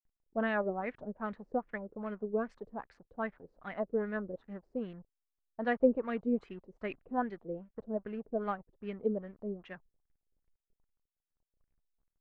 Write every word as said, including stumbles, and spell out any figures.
When I arrived, I found her suffering from one of the worst attacks of typhus I ever remember to have seen, and I think it my duty to state candidly that I believe her life to be in imminent danger.